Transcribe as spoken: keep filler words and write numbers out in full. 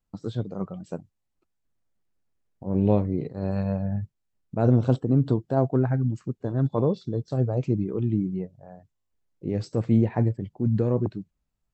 خمستاشر درجة مثلا. والله آه بعد ما دخلت نمت وبتاع وكل حاجة المفروض تمام خلاص، لقيت صاحبي بعت لي بيقول لي يا اسطى في حاجة في الكود ضربت